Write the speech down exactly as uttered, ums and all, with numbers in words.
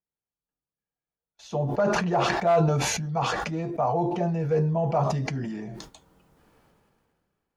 Son patriarcat ne fut marqué par aucun événement particulier.